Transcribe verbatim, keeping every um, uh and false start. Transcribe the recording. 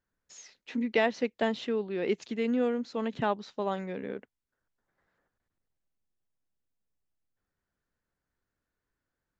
Çünkü gerçekten şey oluyor. Etkileniyorum, sonra kabus falan görüyorum.